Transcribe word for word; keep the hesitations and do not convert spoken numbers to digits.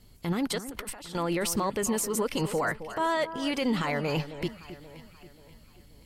And I'm just the professional your small business was looking for. But you didn't hire me. Be-